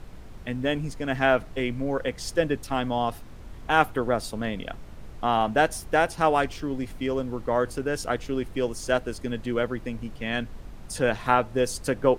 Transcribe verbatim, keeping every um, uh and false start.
and then he's going to have a more extended time off after WrestleMania. Um, that's that's how I truly feel in regards to this. I truly feel that Seth is going to do everything he can to have this to go